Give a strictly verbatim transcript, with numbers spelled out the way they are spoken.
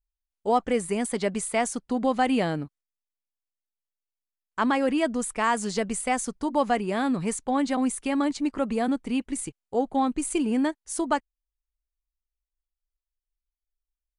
ou a presença de abscesso tubo-ovariano. A maioria dos casos de abscesso tubo-ovariano responde a um esquema antimicrobiano tríplice, ou com ampicilina, sulbactam.